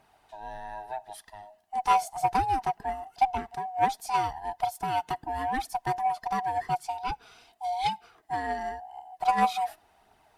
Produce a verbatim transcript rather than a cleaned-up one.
выпуска. Ну, то есть задание такое, ребята, можете представить такое, можете подумать, куда бы вы хотели, и, э, приложив